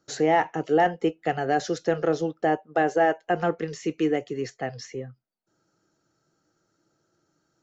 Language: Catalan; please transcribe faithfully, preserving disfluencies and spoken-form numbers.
l'oceà Atlàntic, Canadà sosté un resultat basat en el principi d'equidistància.